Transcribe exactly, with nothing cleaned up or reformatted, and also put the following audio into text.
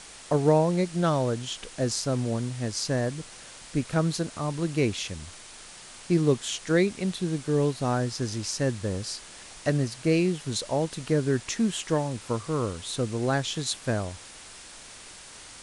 A wrong acknowledged, as someone has said, becomes an obligation. He looked straight into the girl's eyes as he said this, and his gaze was altogether too strong for her, so the lashes fell.